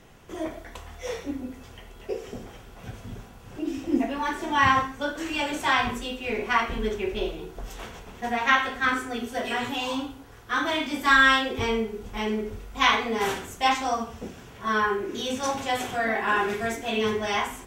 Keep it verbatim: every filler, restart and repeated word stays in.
Every once in a while, look to the other side and see if you're happy with your painting. Because I have to constantly flip my painting. I'm going to design and, and patent a special um, easel just for uh, reverse painting on glass.